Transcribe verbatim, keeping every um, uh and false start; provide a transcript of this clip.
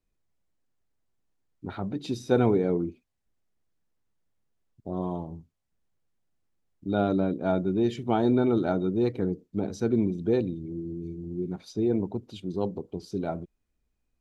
ما حبيتش الثانوي قوي. اه. لا لا، الاعداديه، شوف، مع ان انا الاعداديه كانت مأساة بالنسبه لي، نفسيا ما كنتش مظبط، بس الاعداديه